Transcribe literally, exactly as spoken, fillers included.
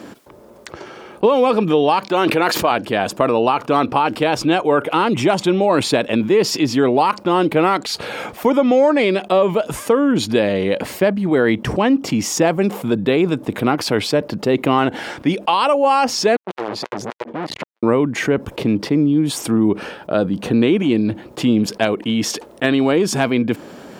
Hello and welcome to the Locked On Canucks podcast, part of the Locked On Podcast Network. I'm Justin Morissette, and this is your Locked On Canucks for the morning of Thursday, February twenty-seventh, the day that the Canucks are set to take on the Ottawa Senators as the Eastern road trip continues through uh, the Canadian teams out east. Anyways, having defeated